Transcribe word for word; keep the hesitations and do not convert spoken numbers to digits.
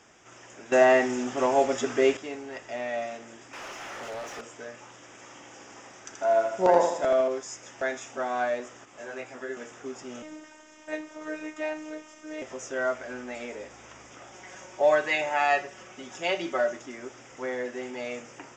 Then put a whole bunch of bacon and what else was there? Uh, French Whoa. toast, French fries, and then they covered it with poutine. And covered it again with maple syrup, and then they ate it. Or they had the candy barbecue, where they made